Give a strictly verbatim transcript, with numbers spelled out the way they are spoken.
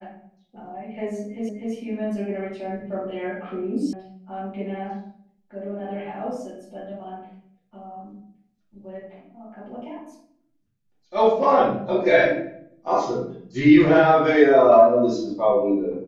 uh, his his his humans are gonna return from their cruise. I'm gonna go to another house and spend a month um, with a couple of cats. Oh, fun. Okay. Awesome. Do you have a, uh, I know this is probably the